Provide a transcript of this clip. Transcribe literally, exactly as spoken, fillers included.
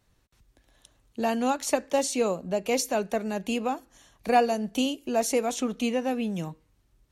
La no acceptació d'aquesta alternativa ralentí la seva sortida d'Avinyó.